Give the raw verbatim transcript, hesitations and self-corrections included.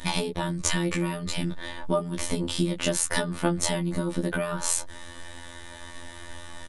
a hayband tied around him. One would think he had just come from turning over the grass.